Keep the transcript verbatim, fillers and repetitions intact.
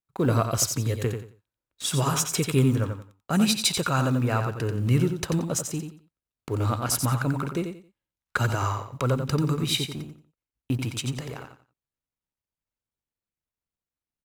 कुलः अस्मि यत् स्वास्थ्यकेन्द्रम् अनिश्चितकालं यावत् निरुद्धम् अस्ति। पुनः अस्माकं कृते कदा उपलब्धं भविष्यति इति चिन्तयामि।